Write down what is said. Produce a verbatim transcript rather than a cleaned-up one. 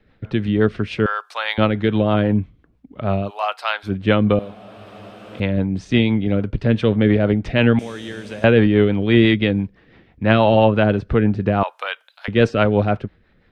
year for sure, playing on a good line uh, a lot of times with Jumbo, and seeing, you know, the potential of maybe having ten or more years ahead of you in the league, and now all of that is put into doubt. But I guess I will have to